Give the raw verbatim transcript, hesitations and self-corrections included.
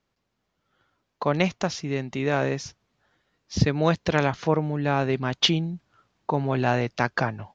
Con estas identidades se muestra la fórmula de Machín como la de Takano.